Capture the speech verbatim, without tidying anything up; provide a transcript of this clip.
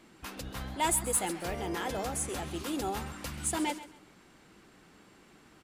Last December nanalo si Abilino sa Met